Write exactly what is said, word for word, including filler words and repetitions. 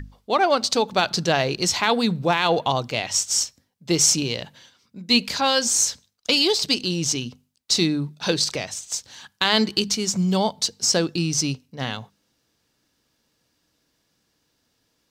What I want to talk about today is how we wow our guests this year, because it used to be easy to host guests, and it is not so easy now.